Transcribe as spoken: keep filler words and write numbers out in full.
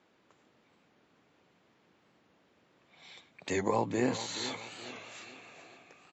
Ты балбес.